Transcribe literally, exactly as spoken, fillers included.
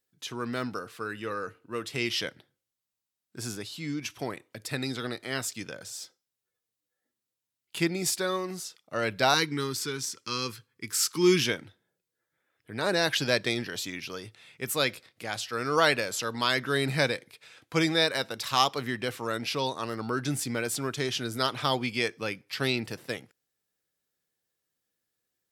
to remember for your rotation. This is a huge point. Attendings are going to ask you this. Kidney stones are a diagnosis of exclusion. They're not actually that dangerous usually. It's like gastroenteritis or migraine headache. Putting that at the top of your differential on an emergency medicine rotation is not how we get like trained to think.